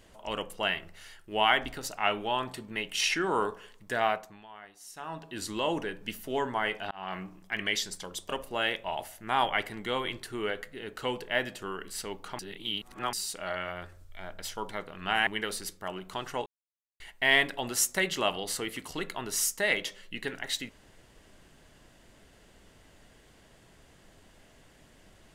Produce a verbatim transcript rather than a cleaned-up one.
auto playing. Why? Because I want to make sure that my sound is loaded before my um, animation starts. Auto play off. Now I can go into a, a code editor. So Command E, uh, a shortcut on Mac. Windows is probably Control. And on the stage level, so if you click on the stage, you can actually